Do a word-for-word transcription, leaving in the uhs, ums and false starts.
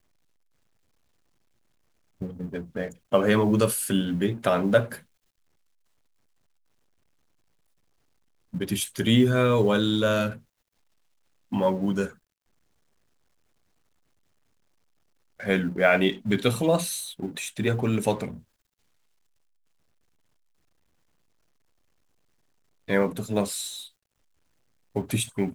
طب هي موجودة في البيت عندك؟ بتشتريها ولا موجودة؟ حلو، يعني بتخلص وبتشتريها كل فترة. يعني ما بتخلص وبتشتري